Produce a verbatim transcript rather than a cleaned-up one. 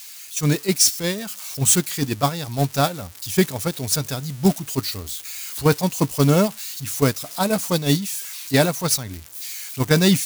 Si on est expert, on se crée des barrières mentales qui fait qu'en fait, on s'interdit beaucoup trop de choses. Pour être entrepreneur, il faut être à la fois naïf et à la fois cinglé. Donc la naïveté,